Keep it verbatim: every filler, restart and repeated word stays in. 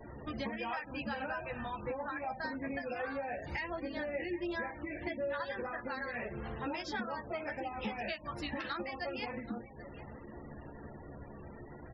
ਜਿਹੜੀ ਸਾਡੀ ਗੱਲਬਾਤ के मौके ਇਹੋ ਜਿਹੀਆਂ ਦਿੰਦੀਆਂ ਤੇ ਜ਼ਾਲਮ ਸਰਕਾਰਾਂ ਹਮੇਸ਼ਾ ਵਾਸਤੇ ਅਸੀਂ ਖਿੱਚ ਕੇ ਕੁਰਸੀ ਤੋਂ ਲਾਂਦੇ ਕਰੀਏ।